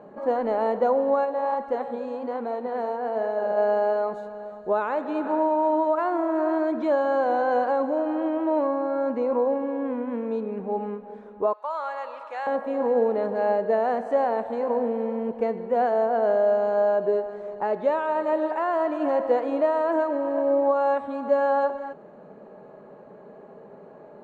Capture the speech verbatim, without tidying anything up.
فنادوا ولا تحين مناص وعجبوا أن جاءهم منذر منهم وقال الكافرون هذا ساحر كذاب أجعل الآلهة إلها واحدا